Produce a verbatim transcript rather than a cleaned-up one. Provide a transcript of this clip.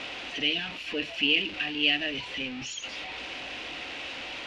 Rea fue fiel aliada de Zeus.